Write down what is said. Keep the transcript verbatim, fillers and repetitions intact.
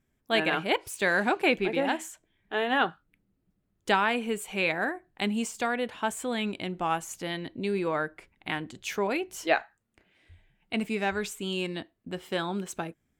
Like a hipster. Okay, P B S. Okay. I know. Dye his hair. And he started hustling in Boston, New York, and Detroit. Yeah. And if you've ever seen the film, The Spike